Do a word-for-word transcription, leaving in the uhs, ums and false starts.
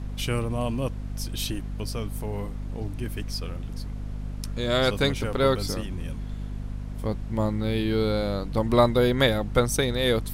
köra en annat chip och sen få Ogge fixa den liksom. Ja, jag tänkte på det också. För att man är ju, de blandar ju mer bensin i E O två